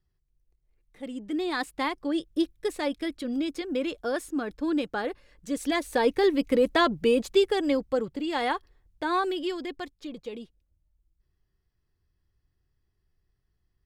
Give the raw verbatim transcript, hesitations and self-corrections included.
खरीदने आस्तै कोई इक साइकल चुनने च मेरे असमर्थ होने पर जिसलै साइकल विक्रेता बेजती करने उप्पर उतरी आया तां मिगी ओह्दे पर चिढ़ चढ़ी।